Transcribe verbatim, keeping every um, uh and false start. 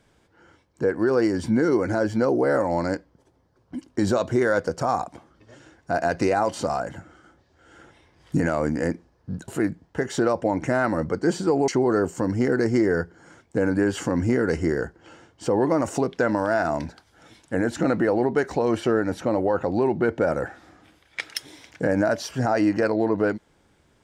that really is new and has no wear on it is up here at the top, uh, at the outside. You know, and, and it picks it up on camera, but this is a little shorter from here to here than it is from here to here. So we're going to flip them around, and it's going to be a little bit closer, and it's going to work a little bit better. And that's how you get a little bit